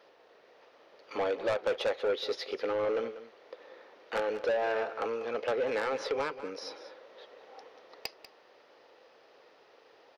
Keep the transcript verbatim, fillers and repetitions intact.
my LiPo checker, which is to keep an eye on them, and uh, I'm going to plug it in now and see what happens.